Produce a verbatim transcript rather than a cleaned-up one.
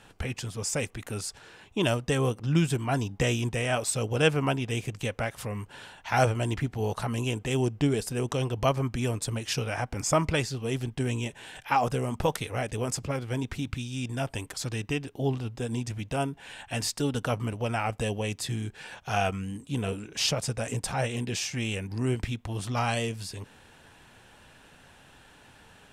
patrons were safe, because, you know, they were losing money day in, day out. So whatever money they could get back from however many people were coming in, they would do it. So they were going above and beyond to make sure that happened. Some places were even doing it out of their own pocket, right? They weren't supplied with any P P E, nothing. So they did all that needed to be done, and still the government went out of their way to, um, you know, shutter that entire industry and ruin people's lives. And